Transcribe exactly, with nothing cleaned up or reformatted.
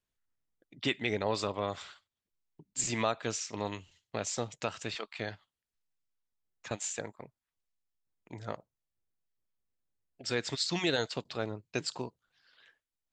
Geht mir genauso, aber sie mag es und dann, weißt du, dachte ich, okay, kannst es dir angucken. Ja. So, jetzt musst du mir deine Top drei nennen. Let's go.